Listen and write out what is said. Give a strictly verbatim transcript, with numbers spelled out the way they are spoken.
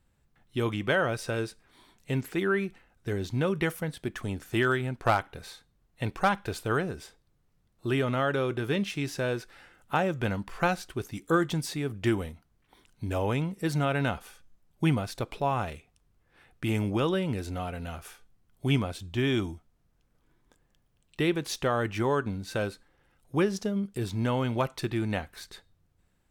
Yogi Berra says, in theory, there is no difference between theory and practice. In practice, there is. Leonardo da Vinci says, I have been impressed with the urgency of doing. Knowing is not enough. We must apply. Being willing is not enough. We must do. David Starr Jordan says, wisdom is knowing what to do next.